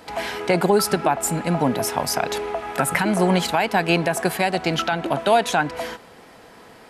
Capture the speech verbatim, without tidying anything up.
Der größte Batzen im Bundeshaushalt. Das kann so nicht weitergehen. Das gefährdet den Standort Deutschland.